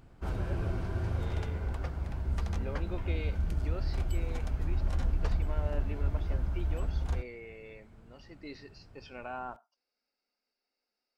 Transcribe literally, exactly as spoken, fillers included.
Eh, lo único que yo sí que he visto un poquito así más libros más sencillos. Eh, no sé si te, te sonará